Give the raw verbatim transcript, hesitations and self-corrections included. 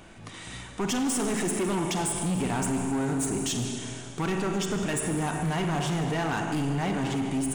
Po čemu se ovaj festival u čast knjige razlikuje od sličnih? Pored toga što predstavlja najvažnija dela i najvažnije pisce